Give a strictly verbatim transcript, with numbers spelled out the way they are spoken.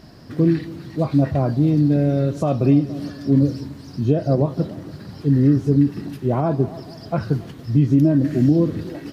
كل واحنا قاعدين صابرين، وجاء وقت اللي يلزم إعادة أخذ بزمام الأمور